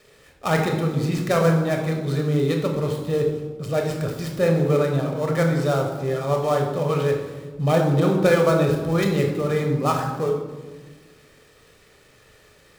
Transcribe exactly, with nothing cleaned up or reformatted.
Aj keď tu oni získavajú nejaké územie, je to proste z hľadiska systému velenia organizácie alebo aj toho, že majú neutajované spojenie, ktoré im ľahko